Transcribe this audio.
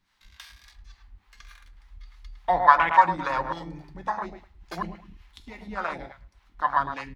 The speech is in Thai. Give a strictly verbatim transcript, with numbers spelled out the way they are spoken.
ออกมาได้ก็ดีแล้วมึงไม่ต้องไปอุ้ยเครียดที่อะไรกับมันเลย